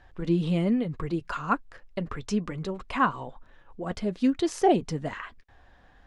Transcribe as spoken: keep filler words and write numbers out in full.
Pretty hen and pretty cock and pretty brindled cow, what have you to say to that?"